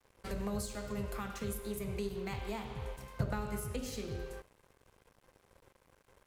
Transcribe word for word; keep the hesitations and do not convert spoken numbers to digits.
The most struggling countries isn't being met yet about this issue.